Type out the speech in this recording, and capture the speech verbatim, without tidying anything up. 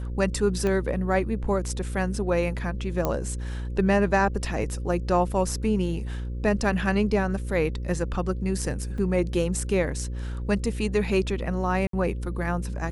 went to observe and write reports to friends away in country villas. The men of appetite, like Dolfo Spini, bent on hunting down the freight as a public nuisance who made game scarce, went to feed their hatred and lie in wait for grounds of